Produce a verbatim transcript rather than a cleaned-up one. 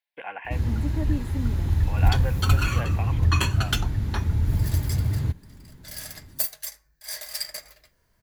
على حاجة. هو العادة الأولى دي بقت عشرة.